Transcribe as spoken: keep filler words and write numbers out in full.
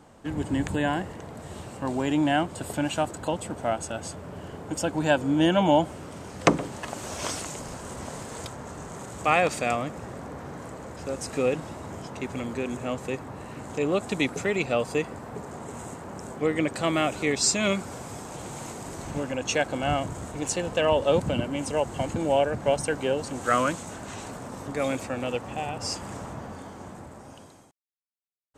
With nuclei, we're waiting now to finish off the culture process. Looks like we have minimal biofouling, so that's good. Just keeping them good and healthy. They look to be pretty healthy. We're going to come out here soon. We're going to check them out. You can see that they're all open. That means they're all pumping water across their gills and growing. We'll go in for another pass.